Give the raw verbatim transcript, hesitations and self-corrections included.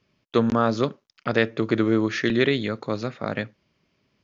Tommaso ha detto che dovevo scegliere io cosa fare.